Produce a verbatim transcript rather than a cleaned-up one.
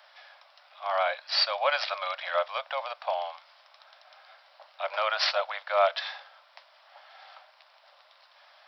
Alright, so what is the mood here? I've looked over the poem. I've noticed that we've got